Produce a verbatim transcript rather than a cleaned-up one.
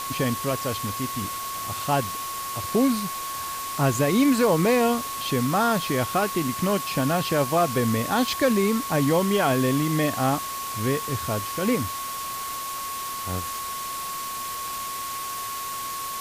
שהאינפלציה השנתית היא אחד אחוז, אז האם זה אומר שמה שיכלתי לקנות שנה שעברה ב-מאה שקלים, היום יעלה לי מאה ואחד שקלים? אז